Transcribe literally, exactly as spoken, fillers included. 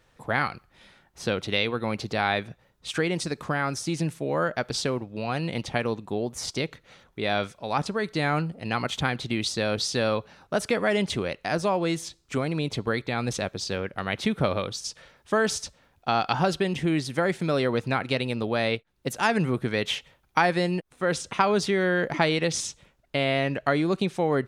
Crown. So today we're going to dive straight into The Crown Season four, Episode one, entitled Gold Stick. We have a lot to break down and not much time to do so, so let's get right into it. As always, joining me to break down this episode are my two co-hosts. First, uh, a husband who's very familiar with not getting in the way. It's Ivan Vukovic. Ivan, first, how was your hiatus, and are you looking forward